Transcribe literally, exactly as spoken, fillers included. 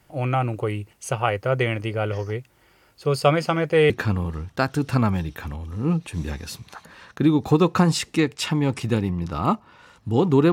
ਉਹਨਾਂ ਨੂੰ ਕੋਈ ਸਹਾਇਤਾ ਦੇਣ ਦੀ ਗੱਲ ਹੋਵੇ। ਸੋ ਸਮੇਂ-ਸਮੇਂ ਤੇ 아메리카노를 따뜻한 아메리카노를 준비하겠습니다. 그리고 고독한 식객 참여 기다립니다. 뭐 노래